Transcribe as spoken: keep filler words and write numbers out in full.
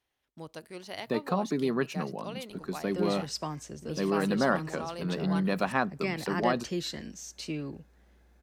Mutta kyllä se eka They can't be the vuosikin, mikä original sit oli ones niinku because they Those were responses, those they were in five America responses. and, and you never had them. Again, So why did adaptations to